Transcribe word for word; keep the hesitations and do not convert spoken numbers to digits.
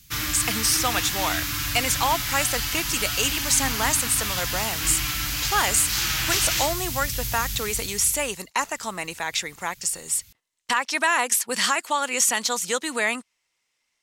and so much more. And is all priced at fifty to eighty percent less than similar brands. Plus, Quince only works with factories that use safe and ethical manufacturing practices. Pack your bags with high-quality essentials you'll be wearing